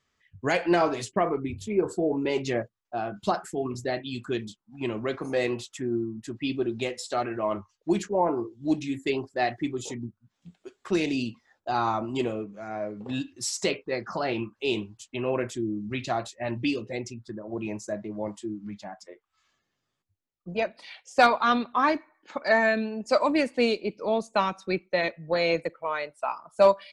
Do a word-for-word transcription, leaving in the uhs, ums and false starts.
Right now, there's probably three or four major uh, platforms that you could, you know, recommend to, to people to get started on. Which one would you think that people should clearly, um, you know, uh, stake their claim in, in order to reach out and be authentic to the audience that they want to reach out to? Yep. So um, I um, so obviously it all starts with the, where the clients are. So